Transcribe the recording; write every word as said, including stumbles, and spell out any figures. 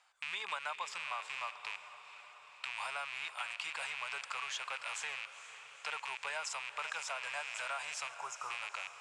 मी मनापासून माफी मागतो. तुम्हाला मी आणखी काही मदत करू शकत असेल तर कृपया संपर्क साधण्यात जराही संकोच करू नका.